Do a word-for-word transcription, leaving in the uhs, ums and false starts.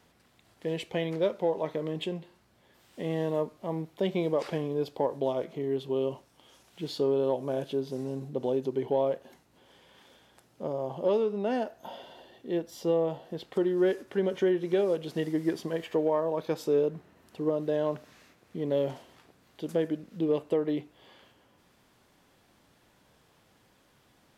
finished painting that part like I mentioned, and I'm thinking about painting this part black here as well, just so it all matches, and then the blades will be white. Uh, other than that, it's uh, it's pretty re pretty much ready to go. I just need to go get some extra wire, like I said, to run down, you know, to maybe do a thirty